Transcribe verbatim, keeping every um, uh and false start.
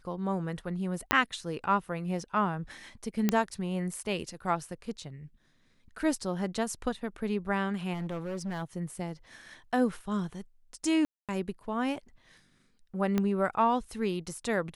moment when he was actually offering his arm to conduct me in state across the kitchen. Crystal had just put her pretty brown hand over his mouth and said, "Oh, father, do pray be quiet," when we were all three disturbed